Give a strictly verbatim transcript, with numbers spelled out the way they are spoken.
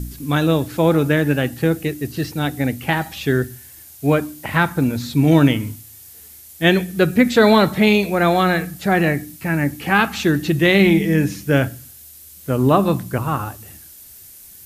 My little photo there that I took, it, it's just not going to capture what happened this morning. And the picture I want to paint, what I want to try to kind of capture today is the, the love of God.